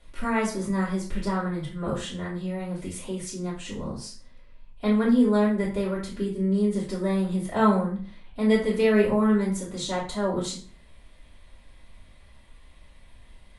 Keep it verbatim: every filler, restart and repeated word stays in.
Pride was not his predominant emotion on hearing of these hasty nuptials, and when he learned that they were to be the means of delaying his own, and that the very ornaments of the chateau which